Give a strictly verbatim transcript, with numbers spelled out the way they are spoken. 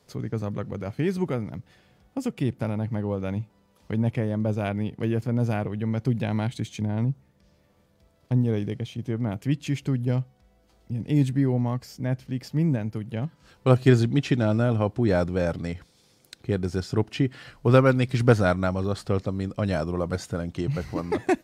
szólik az ablakba, de a Facebook az nem. Azok képtelenek megoldani, hogy ne kelljen bezárni, vagy illetve ne záródjon, mert tudjál mást is csinálni. Annyira idegesítő, mert a Twitch is tudja, ilyen há bé o Max, Netflix, minden tudja. Valaki kérdezi, mit csinálnál, ha a pulyád verné? Kérdezi ezt Robcsi. Oda mennék és bezárnám az asztalt, amin anyádról a mesztelen képek vannak.